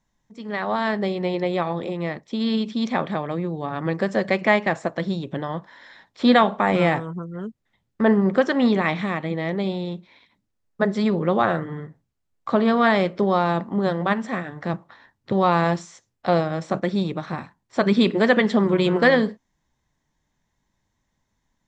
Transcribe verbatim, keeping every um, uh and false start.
จริง ๆ แล้วอะใน ในระยองเองอะ ที่ ที่แถว ๆ เราอยู่อะ มันก็จะใกล้ ๆ กับสัตหีบอะเนาะ ที่เราไปอือะ อฮึ มันก็จะมีหลายหาดเลยนะใน มันจะอยู่ระหว่าง เขาเรียกว่าอะไร ตัวเมืองบ้านฉางกับตัว ส เอ่อ สัตหีบอะค่ะ สัตหีบมันก็จะเป็นชลอืบุรี มันก็จะ ม